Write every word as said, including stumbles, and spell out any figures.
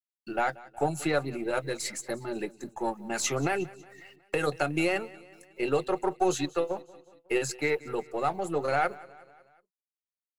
la confiabilidad del sistema eléctrico nacional. Pero también el otro propósito es que lo podamos lograr